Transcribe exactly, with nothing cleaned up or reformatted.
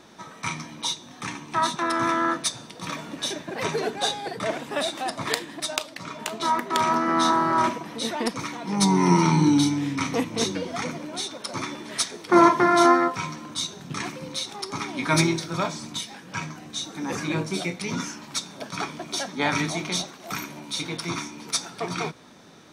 You coming into the bus? Can I see your ticket, please? You have your ticket? Ticket, please?